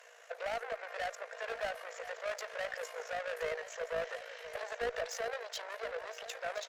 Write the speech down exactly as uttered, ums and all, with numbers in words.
Glavnog gradskog trga koji se također prekrasno zove Venac slobode. Elizaveta Arsenović i Mirjana Mikić u današnjem